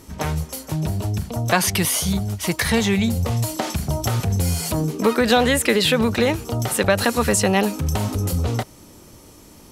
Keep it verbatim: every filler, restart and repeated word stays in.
Parce que si, c'est très joli. Beaucoup de gens disent que les cheveux bouclés, c'est pas très professionnel.